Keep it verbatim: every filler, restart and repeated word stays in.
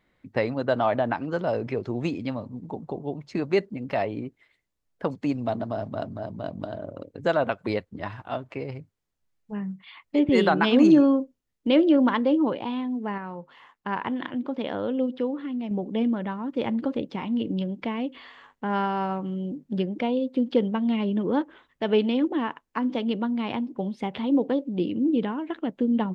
Thấy người ta nói Đà Nẵng rất là kiểu thú vị, nhưng mà cũng cũng cũng, cũng chưa biết những cái thông tin mà mà mà mà mà, mà rất là đặc biệt nhỉ. Ok. Vâng. Thế Thế thì Đà Nẵng nếu thì như nếu như mà anh đến Hội An vào, à, anh anh có thể ở lưu trú hai ngày một đêm ở đó, thì anh có thể trải nghiệm những cái ờ, những cái chương trình ban ngày nữa. Tại vì nếu mà anh trải nghiệm ban ngày, anh cũng sẽ thấy một cái điểm gì đó rất là tương đồng